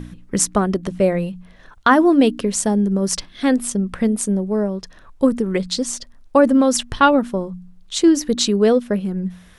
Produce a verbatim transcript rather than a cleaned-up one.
responded the fairy. "I will make your son the most handsome prince in the world, or the richest, or the most powerful. Choose which you will for him,